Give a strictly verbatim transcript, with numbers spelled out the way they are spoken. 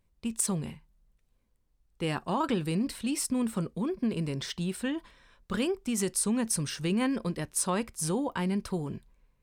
die Zunge. Der Orgelwind fließt nun von unten in den Stiefel, bringt diese Zunge zum Schwingen und erzeugt so einen Ton.